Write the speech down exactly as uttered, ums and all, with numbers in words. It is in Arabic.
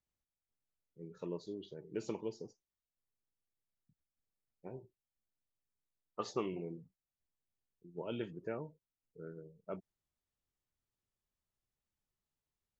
ما خلصوش يعني، لسه ما خلصش اصلا. يعني اصلا المؤلف بتاعه آه،